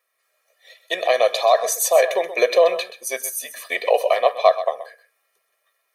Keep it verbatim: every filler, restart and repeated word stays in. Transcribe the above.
In einer Tageszeitung blätternd sitzt Siegfried auf einer Parkbank.